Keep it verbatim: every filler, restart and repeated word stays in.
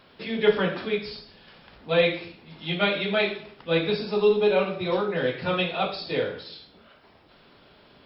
A few different tweaks, like you might, you might, like this is a little bit out of the ordinary, coming upstairs.